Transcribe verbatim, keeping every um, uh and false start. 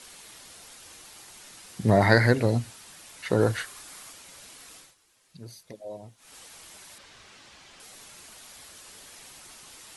ما حاجة حلوة يعني. مش حاجة وحشة. بس